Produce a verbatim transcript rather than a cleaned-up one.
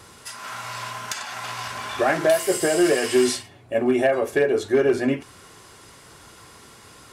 Grind back the feathered edges, and we have a fit as good as any.